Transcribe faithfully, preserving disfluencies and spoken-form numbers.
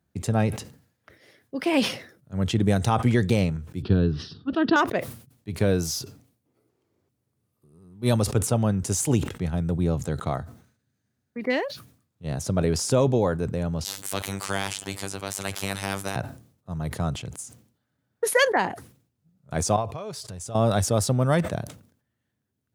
tonight. Okay. I want you to be on top of your game because... What's our topic? Because we almost put someone to sleep behind the wheel of their car. We did? Yeah, somebody was so bored that they almost fucking crashed because of us, and I can't have that on my conscience. Who said that? I saw a post. I saw I saw someone write that.